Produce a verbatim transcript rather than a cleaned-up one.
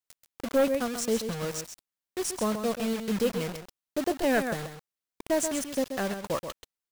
The great conversationalist is scornful and indignant with the pair of them, because he is kept out of court.